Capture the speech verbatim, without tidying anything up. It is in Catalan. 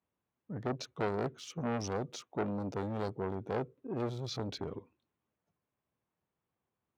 Aquests còdecs són usats quan mantenir la qualitat és essencial.